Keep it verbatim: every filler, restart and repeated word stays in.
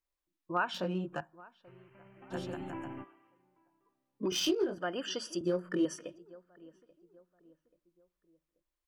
Ваша Рита. Мужчина, развалившись, сидел в кресле.